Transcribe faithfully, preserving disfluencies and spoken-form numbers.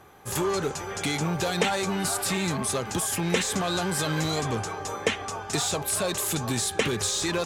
Würde gegen dein eigenes Team, sag, bist du nicht mal langsam mürbe. Ich hab Zeit für dich, Bitch, jeder